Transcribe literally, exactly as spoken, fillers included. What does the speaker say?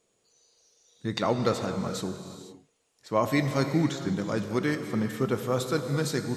Wir glauben das halt mal so. Es war auf jeden Fall gut, denn der Wald wurde von den Fürther Förstern immer sehr gut